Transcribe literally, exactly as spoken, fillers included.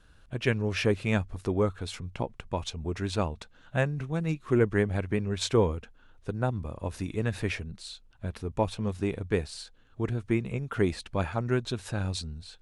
A general shaking up of the workers from top to bottom would result, and when equilibrium had been restored, the number of the inefficients at the bottom of the abyss would have been increased by hundreds of thousands.